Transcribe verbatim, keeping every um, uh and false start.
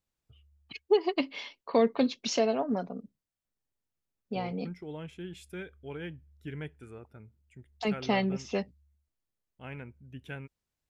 Korkunç bir şeyler olmadı mı? Yani Korkunç olan şey işte oraya girmekti zaten. Çünkü e, tellerden kendisi. aynen diken